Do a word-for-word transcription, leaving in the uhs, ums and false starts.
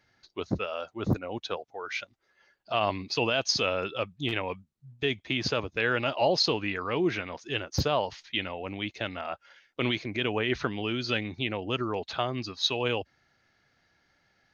with uh, with the no-till portion. Um, so that's a, a you know a big piece of it there, and also the erosion in itself. You know, when we can uh, when we can get away from losing you know literal tons of soil